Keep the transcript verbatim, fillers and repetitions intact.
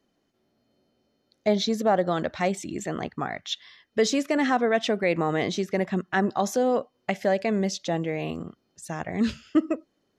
And she's about to go into Pisces in like March. But she's going to have a retrograde moment and she's going to come. I'm also, I feel like I'm misgendering Saturn.